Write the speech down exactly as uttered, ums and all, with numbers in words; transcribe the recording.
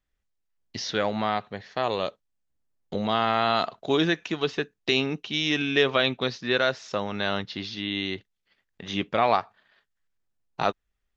Isso é uma, como é que fala? Uma coisa que você tem que levar em consideração, né, antes de, de ir pra lá.